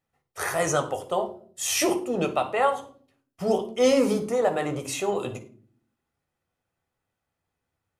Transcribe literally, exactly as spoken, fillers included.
Très important, surtout ne pas perdre pour éviter la malédiction du